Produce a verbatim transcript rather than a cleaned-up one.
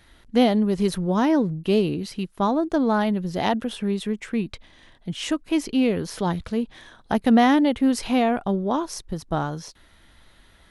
Then, with his wild gaze, he followed the line of his adversary's retreat, and shook his ears slightly, like a man at whose hair a wasp has buzzed.